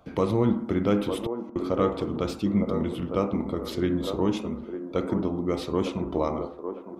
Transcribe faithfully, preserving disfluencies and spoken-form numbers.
позволит придать устойчивый характер достигнутым результатам как в среднесрочном, так и долгосрочном планах.